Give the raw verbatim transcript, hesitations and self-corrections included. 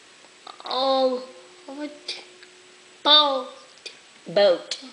Oh, what? Boat. Boat.